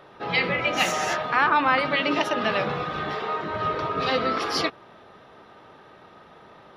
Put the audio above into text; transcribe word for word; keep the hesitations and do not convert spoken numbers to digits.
ये बिल्डिंग है? हाँ, हमारी बिल्डिंग का अंदर है।